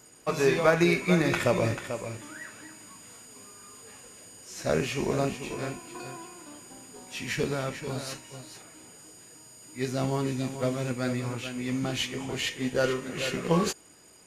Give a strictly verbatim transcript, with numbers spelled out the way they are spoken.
ولی اینه خبر سرشو بلند شدن چی شده عباس؟ یه زمانی دید قبر بنی هاشم یه مشک خشکی در رو شروع